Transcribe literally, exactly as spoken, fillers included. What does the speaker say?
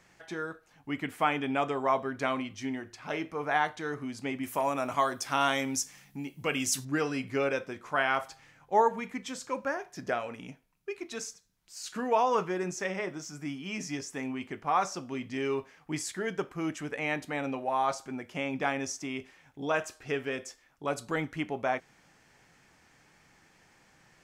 actor. We could find another Robert Downey Junior type of actor who's maybe fallen on hard times, but he's really good at the craft. Or we could just go back to Downey. We could just screw all of it and say, hey, this is the easiest thing we could possibly do. We screwed the pooch with Ant-Man and the Wasp and the Kang Dynasty. Let's pivot. Let's bring people back.